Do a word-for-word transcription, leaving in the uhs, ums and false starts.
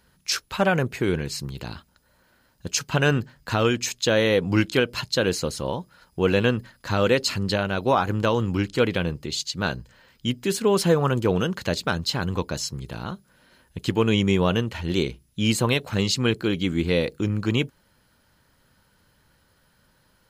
추파라는 표현을 씁니다. 추파는 가을 추자에 물결 파자를 써서 원래는 가을의 잔잔하고 아름다운 물결이라는 뜻이지만 이 뜻으로 사용하는 경우는 그다지 많지 않은 것 같습니다. 기본 의미와는 달리 이성의 관심을 끌기 위해 은근히